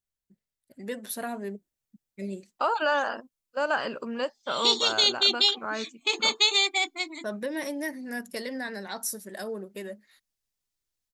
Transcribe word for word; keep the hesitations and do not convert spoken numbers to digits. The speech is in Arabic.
البيض بصراحة بيبقى جميل. اه لا لا لا الأومليت اه ب- لا باكله عادي بصراحة. طب بما ان احنا اتكلمنا عن العطس في الاول وكده،